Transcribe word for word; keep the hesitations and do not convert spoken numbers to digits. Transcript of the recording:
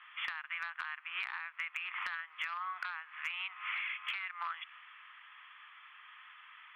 شرقی و غربی، اردبیل، زنجان، قزوین، کرمانشاه